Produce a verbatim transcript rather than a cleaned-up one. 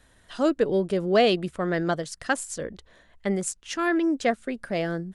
Hope it will give way before my mother's custard and this charming Geoffrey crayon.